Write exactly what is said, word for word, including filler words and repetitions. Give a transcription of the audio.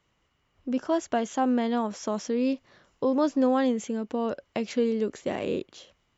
because by some manner of sorcery almost no one in Singapore actually looks their age